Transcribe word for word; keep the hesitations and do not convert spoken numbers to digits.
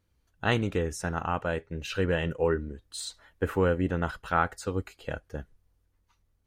Einige seiner Arbeiten schrieb er in Olmütz, bevor er wieder nach Prag zurückkehrte.